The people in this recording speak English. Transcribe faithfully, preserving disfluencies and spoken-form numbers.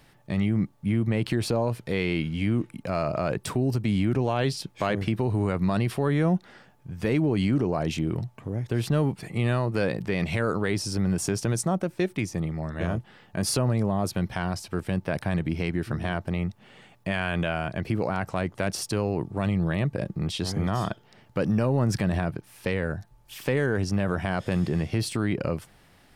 and you you make yourself a you uh, a tool to be utilized sure. by people who have money for you, they will utilize you. Correct. There's no, you know, the, the inherent racism in the system. It's not the fifties anymore, man. Yeah. And so many laws have been passed to prevent that kind of behavior from happening. And uh, and people act like that's still running rampant, and it's just right. not. But no one's going to have it fair. Fair has never happened in the history of